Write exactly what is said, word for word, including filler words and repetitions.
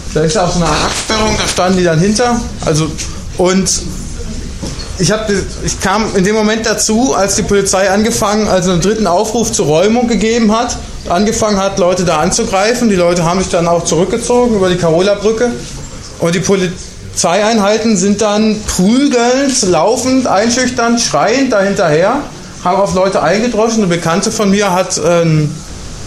Da ist auch so eine Absperrung, da standen die dann hinter. Also, und ich, hab, ich kam in dem Moment dazu, als die Polizei angefangen, also einen dritten Aufruf zur Räumung gegeben hat, angefangen hat, Leute da anzugreifen. Die Leute haben sich dann auch zurückgezogen über die Karola-Brücke. Und die Polizeieinheiten sind dann prügelnd, laufend, einschüchternd, schreiend dahinterher, haben auf Leute eingedroschen. Eine Bekannte von mir hat, ähm,